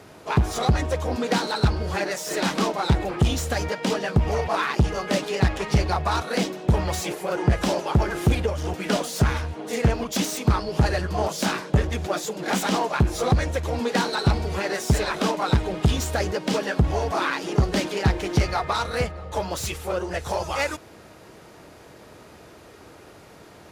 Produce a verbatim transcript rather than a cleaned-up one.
Solamente con mirarla las mujeres se la roba, la conquista y después la emboba. Y donde quiera que llega barre como si fuera una escoba. Olvido rubirosa, tiene muchísima mujer hermosa. El tipo es un Casanova. Solamente con mirarla las mujeres se la roba, la conquista y después la emboba. Y donde quiera que llega barre como si fuera una escoba.